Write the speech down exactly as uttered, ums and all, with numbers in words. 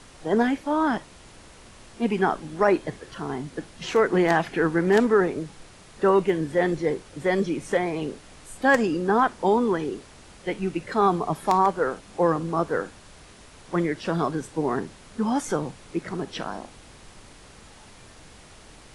Then I thought, maybe not right at the time, but shortly after, remembering Dogen Zenji, Zenji saying, study not only that you become a father or a mother when your child is born, you also become a child.